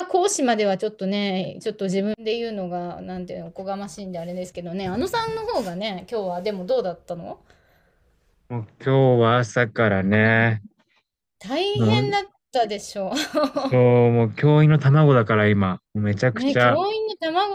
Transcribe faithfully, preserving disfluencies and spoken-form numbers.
講師まではちょっとね、ちょっと自分で言うのが、なんていうの、おこがましいんであれですけどね、あのさんの方がね、今日はでもどうだったの？もう今日は朝からね、大もう、変だったでしょ。そう、もう教員の卵だから今、もうめちゃくね、ちゃ、教員の卵